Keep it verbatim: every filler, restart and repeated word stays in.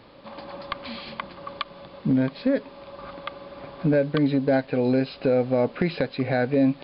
And that's it. And that brings you back to the list of uh, presets you have in.